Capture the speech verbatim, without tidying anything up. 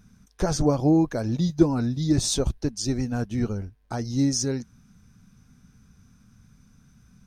Kas war-raok a lidañ alies seurted sevenadurel, a yezhel.